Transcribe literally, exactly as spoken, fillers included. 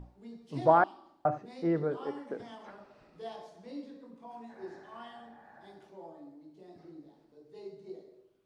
why does evil exist? That's major component is iron and chlorine. We can't do that, but they did.